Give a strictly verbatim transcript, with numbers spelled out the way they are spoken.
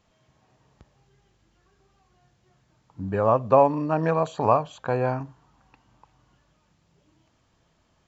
белладонна милославская